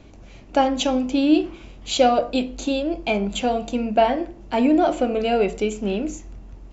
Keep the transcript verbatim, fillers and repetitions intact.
Tan Chong Tee Seow Yit Kin and Cheo Kim Ban Are YOU not familiar with These Names